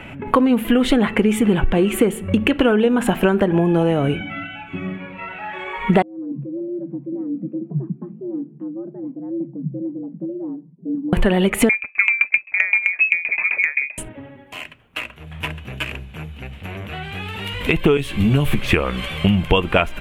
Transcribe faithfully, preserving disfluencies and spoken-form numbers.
¿Cómo influyen las crisis de los países y qué problemas afronta el mundo de hoy? Muestra la lección. Esto es No Ficción, un podcast